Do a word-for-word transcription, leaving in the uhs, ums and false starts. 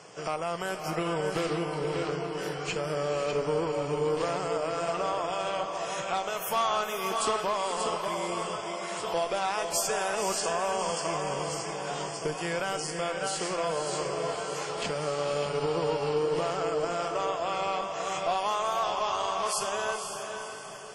قلمت رو به رو کرد و برا همه فانی تو باقی با به عکس اتاقی بگیر از من سرا کرد و برا